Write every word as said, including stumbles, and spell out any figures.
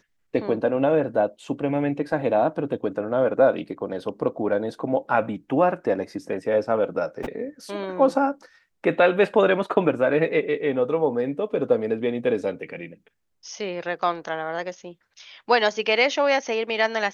te Mm, cuentan una verdad supremamente exagerada, pero te cuentan una verdad y que con eso procuran es como habituarte a la existencia de esa verdad. Es una mm. cosa que tal vez podremos conversar en, en- en otro momento, pero también es bien interesante, Karina. Sí, recontra, la verdad que sí. Bueno, si querés, yo voy a seguir mirando las